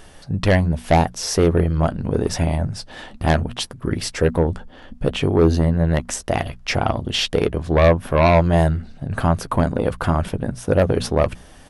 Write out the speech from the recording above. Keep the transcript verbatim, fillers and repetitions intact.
and tearing the fat, savory mutton with his hands, down which the grease trickled. Petya was in an ecstatic, childish state of love for all men, and consequently of confidence that others loved.